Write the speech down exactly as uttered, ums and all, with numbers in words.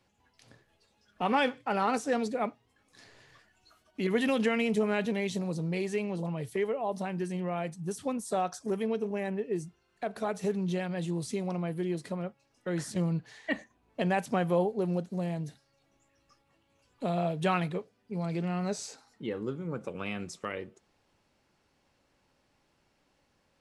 I'm not, and honestly, I'm just gonna, the original Journey into Imagination was amazing, was one of my favorite all-time Disney rides. This one sucks. Living with the Land is Epcot's hidden gem, as you will see in one of my videos coming up very soon. And that's my vote, Living with the Land. Uh, Johnny, go, you want to get in on this? Yeah, Living with the Land's probably